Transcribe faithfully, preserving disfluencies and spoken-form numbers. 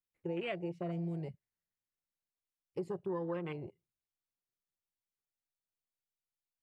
Creía que ella era inmune. Eso estuvo bueno. Y